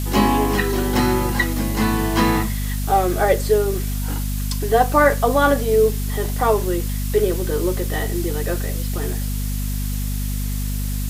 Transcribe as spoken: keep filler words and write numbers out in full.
Um, alright, so that part, a lot of you have probably been able to look at that and be like, okay, he's playing this.